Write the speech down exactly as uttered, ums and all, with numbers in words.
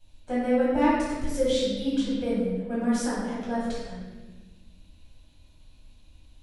Then they went back to the position each had been in when Marcel had left them.